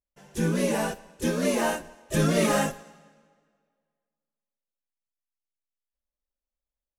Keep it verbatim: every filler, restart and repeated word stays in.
Do we have, do we have, do we have